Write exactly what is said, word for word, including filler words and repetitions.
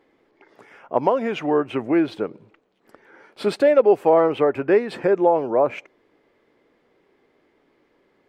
Among his words of wisdom, sustainable farms are today's headlong rush